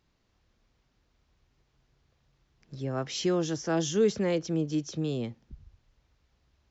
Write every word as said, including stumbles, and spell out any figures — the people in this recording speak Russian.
я вообще уже сажусь на этими детьми